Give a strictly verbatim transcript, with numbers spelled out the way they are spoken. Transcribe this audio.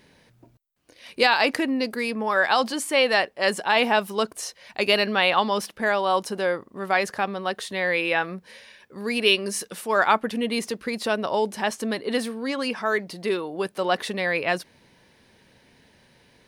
Yeah, I couldn't agree more. I'll just say that as I have looked, again, in my almost parallel to the Revised Common Lectionary um, readings for opportunities to preach on the Old Testament, it is really hard to do with the lectionary as